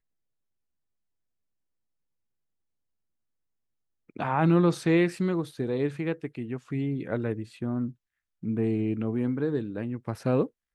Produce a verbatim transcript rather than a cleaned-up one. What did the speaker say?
Ah, no lo sé, sí me gustaría ir. Fíjate que yo fui a la edición de noviembre del año pasado